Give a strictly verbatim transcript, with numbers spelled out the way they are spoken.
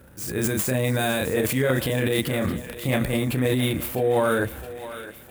Is it saying that if you have a candidate cam- campaign committee for